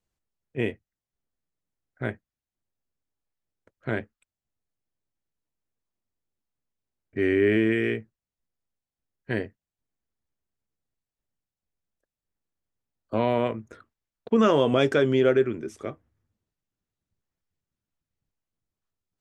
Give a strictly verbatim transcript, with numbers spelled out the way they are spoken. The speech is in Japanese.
ええ、はい、はい。ええ、はい。ああ、コナンは毎回見られるんですか？